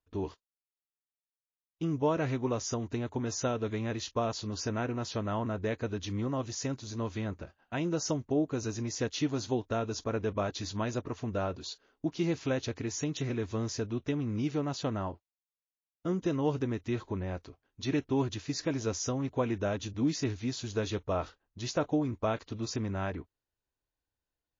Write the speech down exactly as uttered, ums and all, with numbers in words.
Embora a regulação tenha começado a ganhar espaço no cenário nacional na década de mil novecentos e noventa, ainda são poucas as iniciativas voltadas para debates mais aprofundados, o que reflete a crescente relevância do tema em nível nacional. Antenor Demeterco Neto, diretor de Fiscalização e Qualidade dos Serviços da AGEPAR, destacou o impacto do seminário.